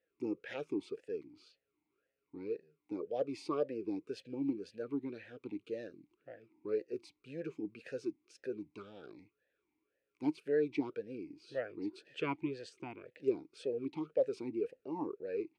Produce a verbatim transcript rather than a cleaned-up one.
the pathos of things, right? That wabi-sabi, that this moment is never going to happen again, right? Right? It's beautiful because it's going to die. That's very Japanese, right? right? Japanese aesthetic. Yeah. So when we talk about this idea of art, right,